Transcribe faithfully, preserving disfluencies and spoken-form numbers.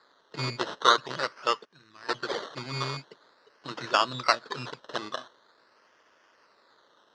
Die Bestäubung erfolgt im Mai bis Juni und die Samenreife im September.